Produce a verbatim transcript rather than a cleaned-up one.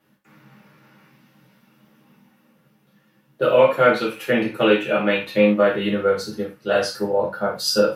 The archives of Trinity College are maintained by the University of Glasgow Archives Service.